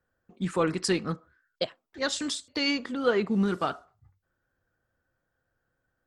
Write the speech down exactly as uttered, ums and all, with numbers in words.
i Folketinget. Ja. Jeg synes, det lyder ikke umiddelbart.